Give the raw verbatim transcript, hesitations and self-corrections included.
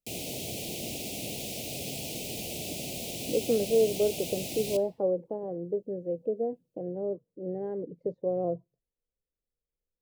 بُصّي المشاهير برضه كان في هواية حوّلتها لbusiness زي كده، كان اللي هو إن أنا أعمل إكسسوارات.